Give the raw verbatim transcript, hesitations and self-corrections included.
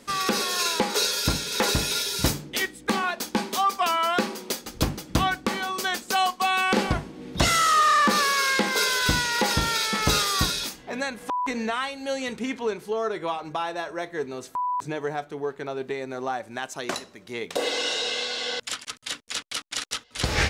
And then fucking nine million people in Florida go out and buy that record, and those f***ers never have to work another day in their life, and that's how you get the gig.